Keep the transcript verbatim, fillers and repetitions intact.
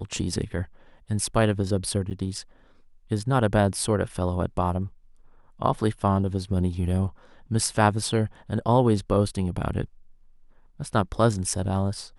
Cheesacre, in spite of his absurdities, is not a bad sort of fellow at bottom. Awfully fond of his money, you know, Miss Vavasor, and always boasting about it." "That's not pleasant," said Alice.